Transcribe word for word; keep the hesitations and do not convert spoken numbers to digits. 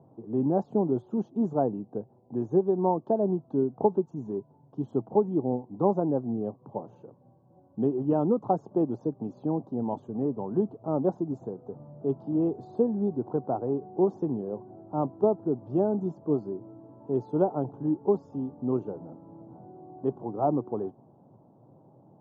les nations de souche israélite des événements calamiteux prophétisés qui se produiront dans un avenir proche. Mais il y a un autre aspect de cette mission qui est mentionné dans Luc un, verset dix-sept, et qui est celui de préparer au Seigneur un peuple bien disposé, et cela inclut aussi nos jeunes. Les programmes pour les